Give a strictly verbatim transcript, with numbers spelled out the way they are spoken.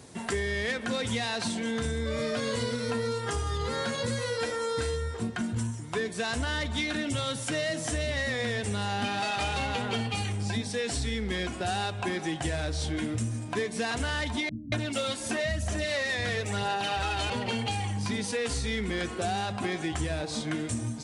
Φεύγω, γεια σου, δεν ξαναγυρνώ σε σένα. Ζήσε εσύ με τα παιδιά σου, δεν ξαναγυρνώ σε σένα. Ζήσε εσύ με τα παιδιά σου.